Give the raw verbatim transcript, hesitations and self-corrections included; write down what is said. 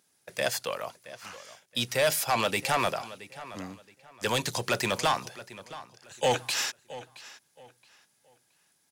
F då då. I T F hamnade i Kanada. Mm. Det var inte kopplat till något land. Och